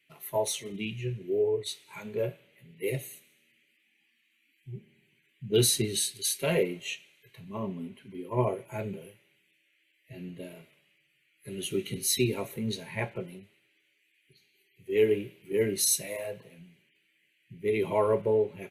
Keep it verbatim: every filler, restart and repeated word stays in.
a false religion, wars, hunger, and death. This is the stage at the moment we are under, and, uh, and as we can see how things are happening, it's very, very sad and very horrible.